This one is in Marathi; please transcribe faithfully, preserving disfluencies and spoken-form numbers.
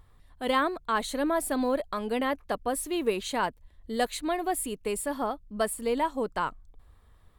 राम आश्रमासमोर अंगणात तपस्वी वेषात लक्ष्मण व सीतेसह बसलेला होता.